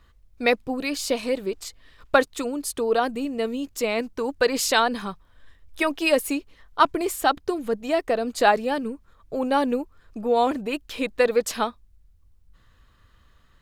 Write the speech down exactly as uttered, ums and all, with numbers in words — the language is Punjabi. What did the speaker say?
ਮੈਂ ਪੂਰੇ ਸ਼ਹਿਰ ਵਿੱਚ ਪਰਚੂਨ ਸਟੋਰਾਂ ਦੀ ਨਵੀਂ ਚੇਨ ਤੋਂ ਪਰੇਸ਼ਾਨ ਹਾਂ ਕਿਉਂਕਿ ਅਸੀਂ ਆਪਣੇ ਸਭ ਤੋਂ ਵਧੀਆ ਕਰਮਚਾਰੀਆਂ ਨੂੰ ਉਨ੍ਹਾਂ ਨੂੰ ਗੁਆਉਣ ਦੇ ਖ਼ਤਰੇ ਵਿੱਚ ਹਾਂ।